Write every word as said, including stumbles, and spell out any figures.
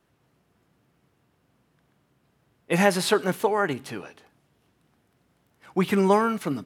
It has a certain authority to it. We can learn from the